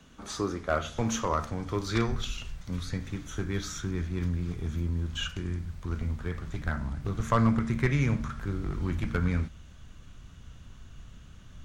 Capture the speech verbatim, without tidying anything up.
Pessoas e casos. Fomos falar com todos eles no sentido de saber se havia, havia miúdos que poderiam querer praticar, não é? De outra forma não praticariam porque o equipamento